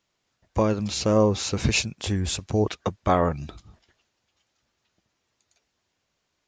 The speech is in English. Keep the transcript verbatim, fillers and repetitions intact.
by themselves sufficient to support a baron.